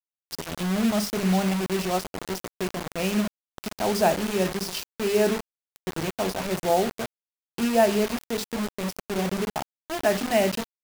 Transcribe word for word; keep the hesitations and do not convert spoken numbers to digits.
nenhuma cerimônia religiosa que fosse feita no reino, que causaria desespero, poderia causar revolta, e aí ele fez penitência por ordem do Papa. Na Idade Média,